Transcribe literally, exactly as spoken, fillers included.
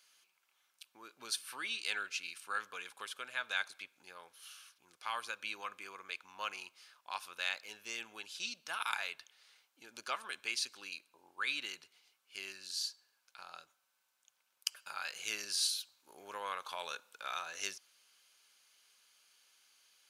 was free energy for everybody. Of course, couldn't have that because people, you know, the powers that be want to be able to make money off of that. And then when he died, you know, the government basically raided his, uh, uh, his, what do I want to call it? Uh, his